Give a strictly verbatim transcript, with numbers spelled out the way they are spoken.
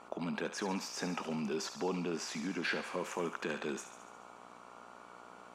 Dokumentationszentrum des Bundes jüdischer Verfolgter des